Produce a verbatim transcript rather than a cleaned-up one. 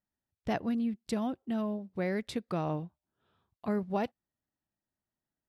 that when you don't know where to go or what